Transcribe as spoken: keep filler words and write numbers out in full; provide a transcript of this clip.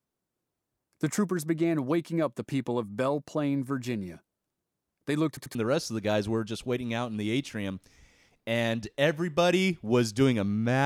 The troopers began waking up the people of Belle Plaine, Virginia. They looked to the rest of the guys were just waiting out in the atrium, and everybody was doing a mass